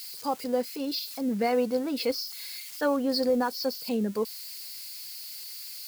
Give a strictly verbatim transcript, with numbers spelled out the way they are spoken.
popular fish and very delicious, though usually not sustainable.